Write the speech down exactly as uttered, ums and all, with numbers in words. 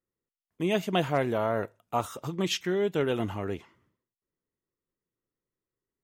Míocha mé thar lear ach thug mé scrúdar ar an thoraigh.